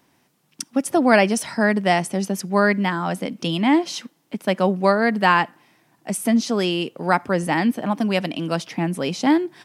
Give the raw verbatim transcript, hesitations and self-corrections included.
what's the word? I just heard this. There's this word now. Is it Danish? It's like a word that essentially represents, I don't think we have an English translation,